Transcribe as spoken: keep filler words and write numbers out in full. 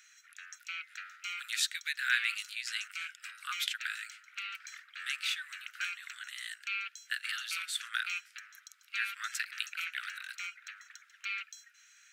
When you're scuba diving and using a lobster bag, make sure when you put a new one in that the others don't swim out. Here's one technique for doing that.